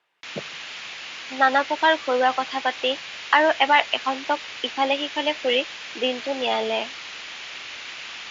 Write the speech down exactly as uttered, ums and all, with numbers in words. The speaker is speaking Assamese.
নানা প্ৰকাৰ ঘৰুৱা কথা পাতি আৰু এবাৰ একান্তক ইফালে সিফালে ফুৰি দিনটো নিয়ালে।